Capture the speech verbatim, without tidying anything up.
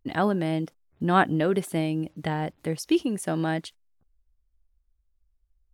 element, not noticing that they're speaking so much,